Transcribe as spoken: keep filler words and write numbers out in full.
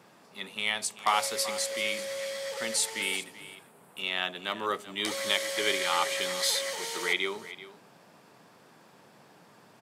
enhanced processing speed, print speed, and a number of new connectivity options with the radio.